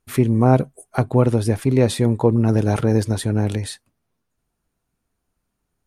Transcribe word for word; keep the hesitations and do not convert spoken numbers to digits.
firmar acuerdos de afiliación con una de las redes nacionales.